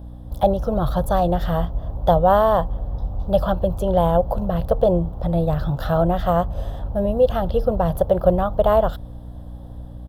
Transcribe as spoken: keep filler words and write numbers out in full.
อันนี้คุณหมอเข้าใจนะคะแต่ว่าในความเป็นจริงแล้วคุณบาสก็เป็นภรรยาของเขานะคะมันไม่มีทางที่คุณบาสจะเป็นคนนอกไปได้หรอก